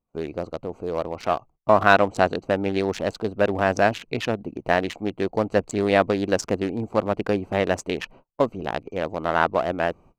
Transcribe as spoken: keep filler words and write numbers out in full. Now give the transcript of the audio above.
Főigazgató főorvosa. A háromszázötven milliós eszközberuházás és a digitális műtő koncepciójába illeszkedő informatikai fejlesztés a világ élvonalába emelt.